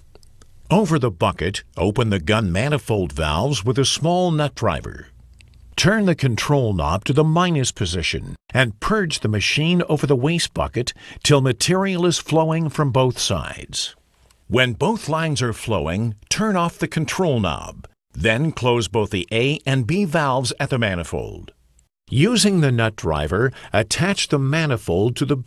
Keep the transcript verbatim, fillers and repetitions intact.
Over the bucket, open the gun manifold valves with a small nut driver. Turn the control knob to the minus position and purge the machine over the waste bucket till material is flowing from both sides. When both lines are flowing, turn off the control knob. Then close both the A and B valves at the manifold. Using the nut driver, attach the manifold to the